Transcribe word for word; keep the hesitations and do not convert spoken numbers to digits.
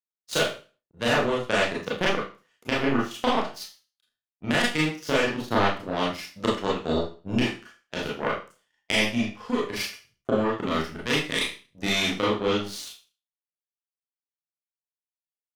So, that was back in September. Now, in response, Matt Gaetz decided it was time to launch the political nuke, as it were, and he pushed for the motion to vacate. The vote was